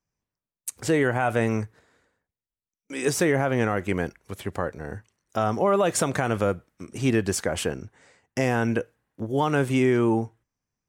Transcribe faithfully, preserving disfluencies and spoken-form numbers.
say you're having, say you're having an argument with your partner, um, or like some kind of a heated discussion, and one of you